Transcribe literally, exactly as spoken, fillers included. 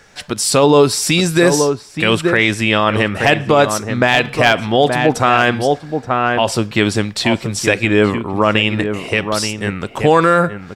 But Solo sees this, Solo sees goes this, crazy on goes him, crazy headbutts on him, Madcap headbutts multiple Madcap times, multiple times. Also gives him two consecutive, him two running consecutive hips running in the corner. In the